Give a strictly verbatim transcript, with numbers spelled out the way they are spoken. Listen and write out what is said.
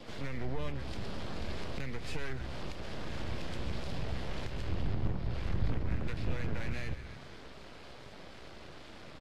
number one, number two, and just slowing down now.